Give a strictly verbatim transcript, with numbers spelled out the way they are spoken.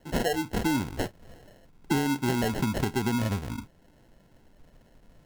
so true in relationship with another one.